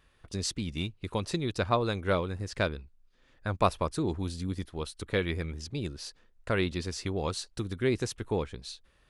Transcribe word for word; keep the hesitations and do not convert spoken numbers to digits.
In Speedy, he continued to howl and growl in his cabin, and Passepartout, whose duty it was to carry him his meals, courageous as he was, took the greatest precautions.